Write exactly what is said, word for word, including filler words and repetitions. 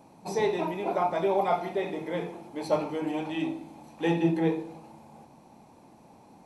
Le Conseil des ministres, quand on a pris des décrets, mais ça ne veut rien dire. Les décrets.